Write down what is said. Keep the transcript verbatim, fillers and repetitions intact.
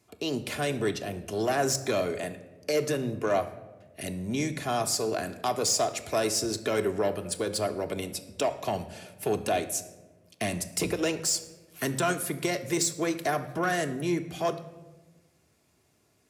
In Cambridge and Glasgow and Edinburgh and Newcastle and other such places, go to Robin's website, robin int dot com, for dates and ticket links. And don't forget this week our brand new podcast.